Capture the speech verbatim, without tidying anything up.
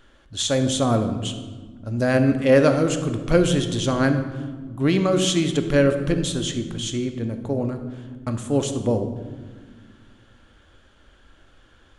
The same silence, and then, ere the host could oppose his design, Grimo seized a pair of pincers he perceived in a corner and forced the bowl.